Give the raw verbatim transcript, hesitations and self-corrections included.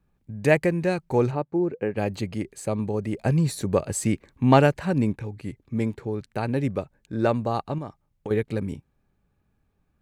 ꯗꯦꯛꯀꯥꯟꯗ ꯀꯣꯜꯍꯥꯄꯨꯔ ꯔꯥꯖ꯭ꯌꯒꯤ ꯁꯝꯚꯥꯖꯤ ꯑꯅꯤꯁꯨꯕ ꯑꯁꯤ ꯃꯔꯥꯊꯥ ꯅꯤꯡꯊꯧꯒꯤ ꯃꯤꯡꯊꯣꯜ ꯇꯥꯟꯅꯔꯤꯕ ꯂꯝꯕꯥ ꯑꯃ ꯑꯣꯏꯔꯛꯂꯝꯃꯤ꯫